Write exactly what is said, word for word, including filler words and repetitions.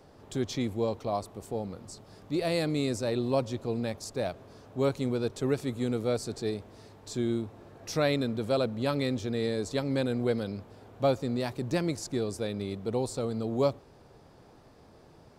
to achieve world-class performance. The A M E is a logical next step, working with a terrific university to train and develop young engineers, young men and women, both in the academic skills they need, but also in the work